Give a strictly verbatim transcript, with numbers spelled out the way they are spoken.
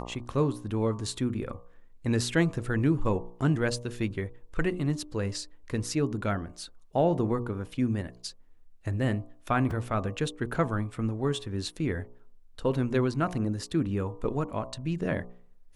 She closed the door of the studio. In the strength of her new hope, undressed the figure, put it in its place, concealed the garments, all the work of a few minutes. And then, finding her father just recovering from the worst of his fear, told him there was nothing in the studio but what ought to be there.